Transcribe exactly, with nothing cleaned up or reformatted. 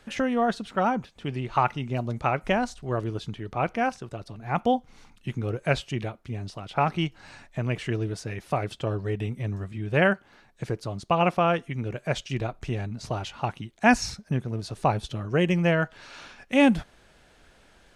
Make sure you are subscribed to the Hockey Gambling Podcast, wherever you listen to your podcast. If that's on Apple, you can go to sg.pn slash hockey and make sure you leave us a five-star rating and review there. If it's on Spotify, you can go to sg.pn slash hockeys and you can leave us a five-star rating there. And